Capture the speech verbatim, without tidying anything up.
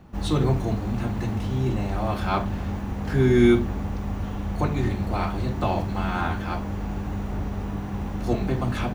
ส่วนของผมผมทำเต็มที่แล้วครับคือคนอื่นกว่าเขาจะตอบมาครับผมไปบังคับ